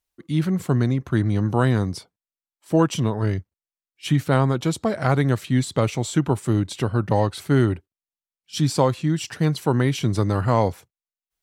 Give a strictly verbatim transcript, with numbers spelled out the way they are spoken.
even for many premium brands. Fortunately, she found that just by adding a few special superfoods to her dog's food, she saw huge transformations in their health.